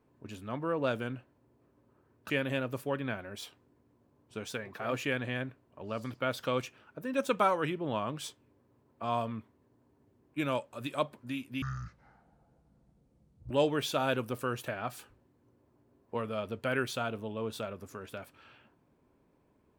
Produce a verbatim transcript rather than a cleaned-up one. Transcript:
which is number eleven, Shanahan of the forty-niners. So they're saying okay. Kyle Shanahan, eleventh best coach. I think that's about where he belongs. Um, you know, the up the the lower side of the first half, or the the better side of the lowest side of the first half.